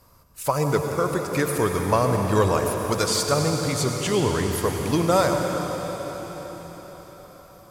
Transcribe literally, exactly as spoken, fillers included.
Find the perfect gift for the mom in your life with a stunning piece of jewelry from Blue Nile.